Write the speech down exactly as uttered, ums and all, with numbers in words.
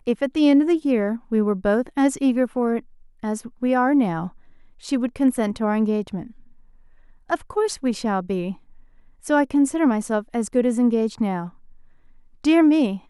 If at the end of the year we were both as eager for it as we are now, she would consent to our engagement. Of course we shall be, so I consider myself as good as engaged now. Dear me,